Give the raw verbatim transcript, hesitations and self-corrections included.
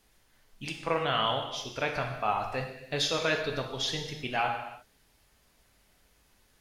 Il pronao, su tre campate, è sorretto da possenti pilastri.